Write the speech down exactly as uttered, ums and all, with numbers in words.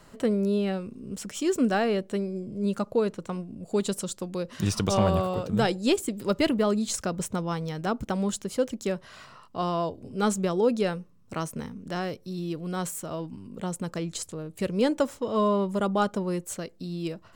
Это не сексизм, да, это не какое-то там хочется, чтобы... Есть обоснование э, какое-то, да? Да, есть, во-первых, биологическое обоснование, да, потому что все-таки э, у нас биология разная, да, и у нас э, разное количество ферментов э, вырабатывается, и